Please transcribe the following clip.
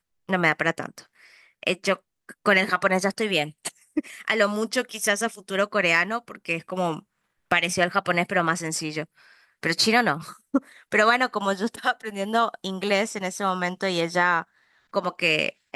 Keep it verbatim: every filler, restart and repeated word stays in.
No me da para tanto. Eh, yo con el japonés ya estoy bien. A lo mucho quizás a futuro coreano, porque es como parecido al japonés, pero más sencillo. Pero chino no. Pero bueno, como yo estaba aprendiendo inglés en ese momento y ella como que